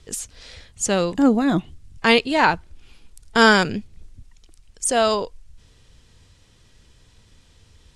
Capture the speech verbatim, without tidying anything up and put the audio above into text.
So oh wow, I yeah, um, so